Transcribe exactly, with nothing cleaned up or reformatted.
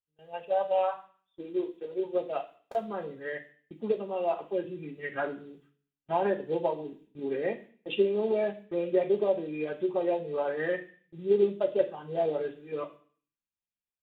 နိုင်ငံခြားသားဆိုလို့ကျွန်တော်တို့ဘက်ကသတ်မှတ်နေတဲ့ဒီကုလသမဂ္ဂအဖွဲ့အစည်းတွေနဲ့ဒါတွေကိုနားတဲ့သဘောပေါက်ဖို့လိုတယ်အချိန်လုံးပဲရိုဟင်ဂျာဒုက္ခတွေကဒုက္ခရောက်နေပါတယ်ဒီမျိုးလုံးပတ်သက်ခံရပါတယ်ဆိုပြီးတော့